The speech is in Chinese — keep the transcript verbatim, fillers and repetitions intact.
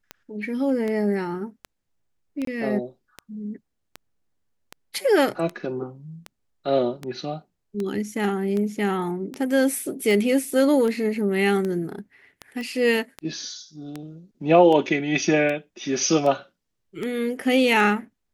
古时候的月亮，月，嗯，嗯，这个它可能，嗯，你说，我想一想，它的思解题思路是什么样的呢？它是，其实你要我给你一些提示吗？嗯，可以啊。